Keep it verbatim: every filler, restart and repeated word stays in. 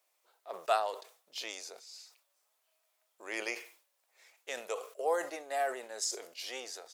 about Jesus. Really? In the ordinariness of Jesus,